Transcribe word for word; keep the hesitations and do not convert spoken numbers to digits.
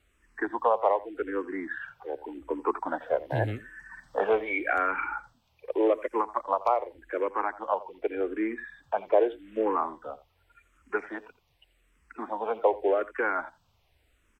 que és el que va parar el contenidor gris, que, com, com tots coneixem. Eh? Uh-huh. És a dir, uh, la, la, la part que va parar el contenidor gris encara és molt alta. De fet, nosaltres hem calculat que